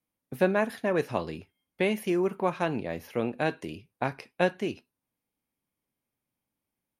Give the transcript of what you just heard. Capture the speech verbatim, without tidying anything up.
Fy merch newydd Holly, beth yw'r gwahaniaeth rhwng ydy ac ydy?